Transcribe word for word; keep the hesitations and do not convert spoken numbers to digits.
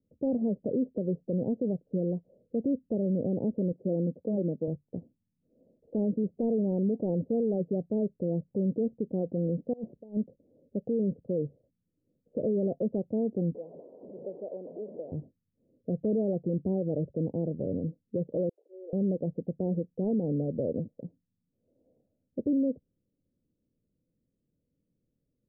Parhaista ystävistäni asuvat siellä ja tyttäreni on asunut siellä nyt kolme vuotta. Sain siis tarinaan mukaan sellaisia paikkoja kuin keskikaupungin South Bank ja Queen's Cliff. Se ei ole osa kaupunkia, mutta se on upea ja todellakin päiväretken arvoinen, jos olet niin onnekas, että pääset käymään Melbournessa. Opin myös